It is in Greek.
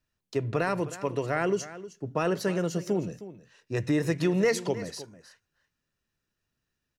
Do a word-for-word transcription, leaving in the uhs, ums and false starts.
Και μπράβο τους Πορτογάλους που πάλεψαν για να σωθούν. Γιατί ήρθε και η UNESCO μέσα.